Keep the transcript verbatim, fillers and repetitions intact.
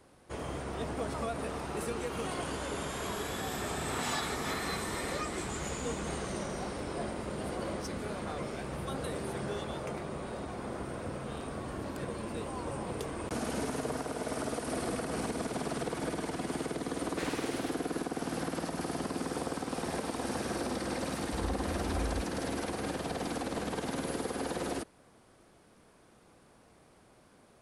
ちょっと待って、一生懸命。先哥嘛，翻的先哥嘛。